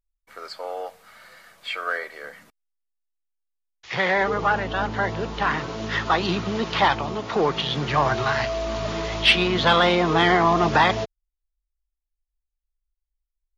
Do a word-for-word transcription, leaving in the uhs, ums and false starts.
For this whole charade here. Everybody's out for a good time. Why, even the cat on the porch is enjoying life. She's a laying there on her back.